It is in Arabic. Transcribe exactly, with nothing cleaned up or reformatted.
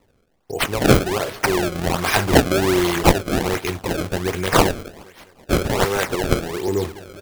وفي نفس الوقت لما حد يقول له يحط مايك انت انت غير نفسك ويقولوا